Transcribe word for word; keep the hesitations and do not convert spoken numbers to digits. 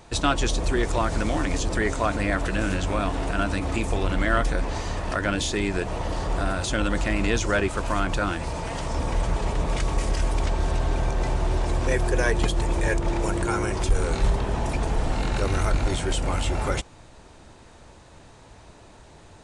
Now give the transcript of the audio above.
It's not just at three o'clock in the morning, it's at three o'clock in the afternoon as well. And I think people in America are going to see that uh, Senator McCain is ready for prime time. Dave, could I just add one comment to Governor Huckabee's response to your question?